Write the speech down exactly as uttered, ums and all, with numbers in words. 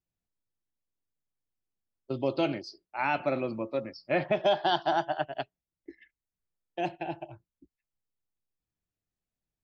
Los botones. Ah, para los botones.